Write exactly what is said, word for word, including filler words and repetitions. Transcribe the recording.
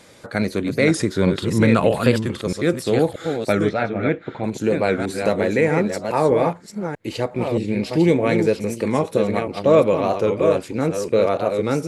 kann ich so die Basics und ich bin da auch recht interessiert so, weil du es einfach mitbekommst, weil du es dabei lernst, aber ich habe mich nicht in ein Studium reingesetzt und es gemacht, sondern habe einen Steuerberater oder einen Finanzberater, Finanz